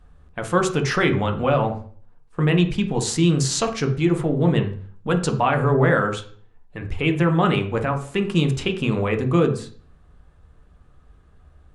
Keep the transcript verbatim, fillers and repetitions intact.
At first the trade went well, for many people seeing such a beautiful woman went to buy her wares and paid their money without thinking of taking away the goods.